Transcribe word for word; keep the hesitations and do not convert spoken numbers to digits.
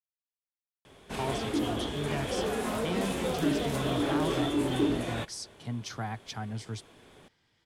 Policy Change Index, and interestingly, how that index can track China's response.